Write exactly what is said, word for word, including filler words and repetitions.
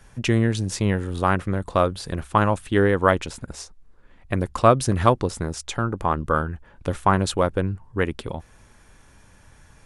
Juniors and seniors resigned from their clubs in a final fury of righteousness, and the clubs in helplessness turned upon Byrne their finest weapon, ridicule.